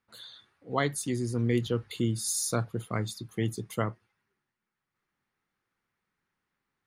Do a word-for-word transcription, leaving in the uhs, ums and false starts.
White uses a major peace sacrifice to create a trap.